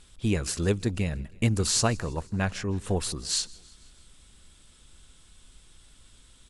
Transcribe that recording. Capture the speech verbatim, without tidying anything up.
he has lived again in the cycle of natural forces.